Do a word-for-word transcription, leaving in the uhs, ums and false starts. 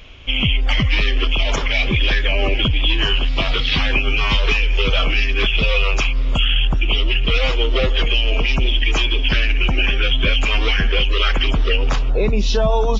I did the podcast later on in the years about the title and all that, but I mean, it's, uh, you know, we forever working on music and entertainment, man. That's, that's my life. That's what I do, bro. Any shows